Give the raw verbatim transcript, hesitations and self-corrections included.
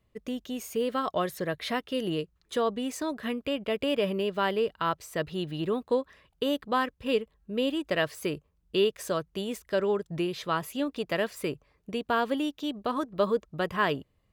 धरती की सेवा और सुरक्षा के लिए चौबीसों घंटे डटे रहने वाले आप सभी वीरों को एक बार फिर मेरी तरफ से, एक सौ तीस करोड़ देशवासियों की तरफ से दीपावली की बहुत बहुत बधाई।